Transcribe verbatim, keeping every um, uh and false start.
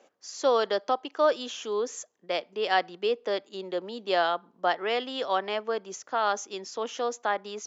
So the topical issues that they are debated in the media but rarely or never discussed in social studies